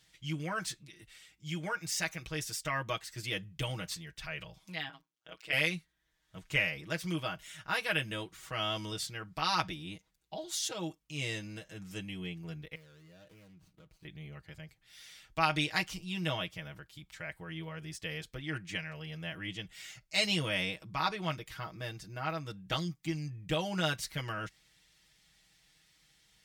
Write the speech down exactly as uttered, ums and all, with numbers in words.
You weren't you weren't in second place to Starbucks because you had donuts in your title. No. Okay? Okay, let's move on. I got a note from listener Bobby, also in the New England area, and upstate New York, I think. Bobby, I can, you know I can't ever keep track where you are these days, but you're generally in that region. Anyway, Bobby wanted to comment not on the Dunkin' Donuts commercial,